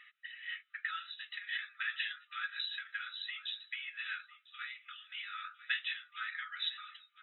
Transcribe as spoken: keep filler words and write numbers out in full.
The constitution mentioned by the Sutta seems to be the ainomia mentioned by Aristotle.